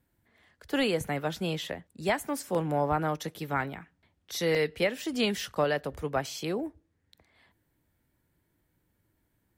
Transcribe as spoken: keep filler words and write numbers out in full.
Który jest najważniejszy? Jasno sformułowane oczekiwania. Czy pierwszy dzień w szkole to próba sił?